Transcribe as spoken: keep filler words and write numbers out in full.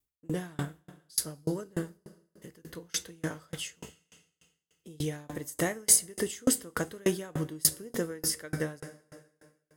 Да, свобода — это то, что я хочу. И я представила себе то чувство, которое я буду испытывать, когда